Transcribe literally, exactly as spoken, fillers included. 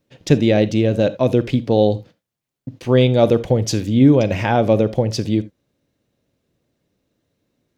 to the idea that other people bring other points of view and have other points of view